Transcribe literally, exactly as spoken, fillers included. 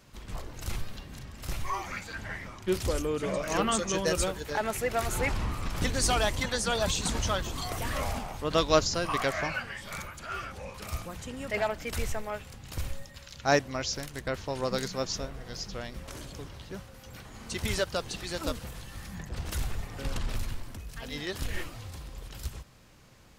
Just by low there. Ana's low there. I'm asleep, I'm asleep. Kill this Zarya, kill this Zarya, she's full charge. Roadhog left side, be careful. They got a T P somewhere. Hide Mercy, be careful, Roadhog is left side, he's trying to pull you. T P's up top, T P's up top. I need it.